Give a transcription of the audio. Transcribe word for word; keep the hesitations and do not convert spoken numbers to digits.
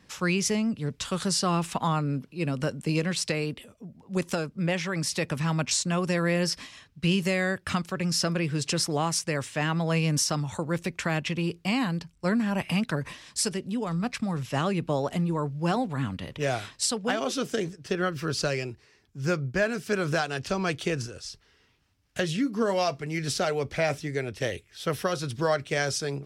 freezing your tuchus off on, you know, the, the interstate with the measuring stick of how much snow there is, be there comforting somebody who's just lost their family in some horrific tragedy, and learn how to anchor so that you are much more valuable and you are well-rounded. Yeah. So when I also think, to interrupt for a second, the benefit of that, and I tell my kids this, as you grow up and you decide what path you're going to take. So for us, it's broadcasting.